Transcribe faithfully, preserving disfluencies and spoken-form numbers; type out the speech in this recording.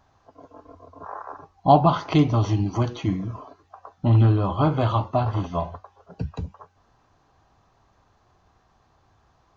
Embarqué dans une voiture, on ne le reverra pas vivant.